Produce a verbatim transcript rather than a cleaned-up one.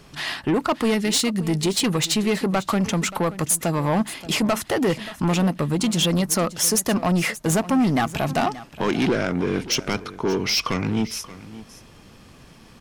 Luka pojawia się, gdy dzieci właściwie chyba kończą szkołę podstawową i chyba wtedy możemy powiedzieć, że nieco system o nich zapomina, prawda? O ile w przypadku szkolnictwa